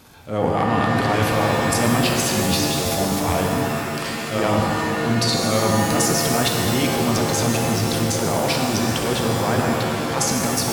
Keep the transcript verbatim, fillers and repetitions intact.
äh, oder anderen Angreifer sehr mannschaftsdienlich sich da vorne verhalten. Ja. Und ähm, das ist vielleicht ein Weg, wo man sagt, das habe ich in diesem Trainingslager auch schon gesehen, Torhüter dabei, passen ganz